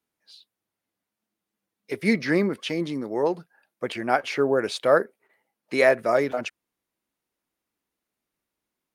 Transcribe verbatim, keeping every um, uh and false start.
If you dream of changing the world, but you're not sure where to start, the Add Value to Entre